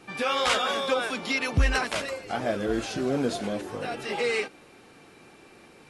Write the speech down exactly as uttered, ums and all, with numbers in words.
Done. Don't forget it when I say I had every shoe in this motherfucker.